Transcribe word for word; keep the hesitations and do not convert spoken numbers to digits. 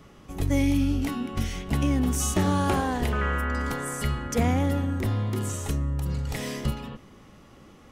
Thing inside this dance.